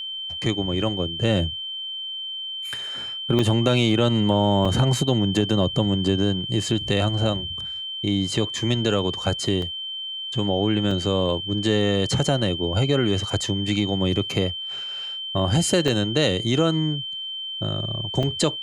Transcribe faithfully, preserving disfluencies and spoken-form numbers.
국회고 뭐 이런 건데, 그리고 정당이 이런 뭐 상수도 문제든 어떤 문제든 있을 때 항상 이 지역 주민들하고도 같이 좀 어울리면서 문제 찾아내고 해결을 위해서 같이 움직이고 뭐 이렇게 어, 했어야 되는데, 이런 어, 공적